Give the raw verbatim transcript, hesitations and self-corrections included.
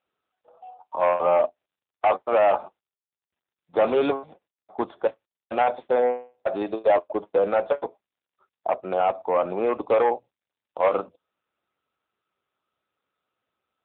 और अगर जमील कुछ कहना चाहते हैं, दीदी आप कुछ कहना चाहो, अपने आप को अनम्यूट करो और